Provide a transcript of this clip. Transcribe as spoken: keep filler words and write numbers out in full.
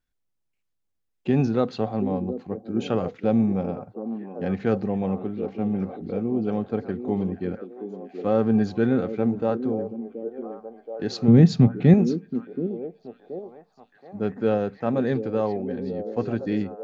كنز، لا بصراحة ما ما اتفرجتلوش على أفلام آه، يعني فيها دراما. أنا كل الأفلام اللي بحبها له زي ما قلت لك الكوميدي كده. فبالنسبة لي الأفلام بتاعته، اسمه إيه؟ اسمه الكنز. ده ده اتعمل إمتى ده، أو يعني في فترة إيه؟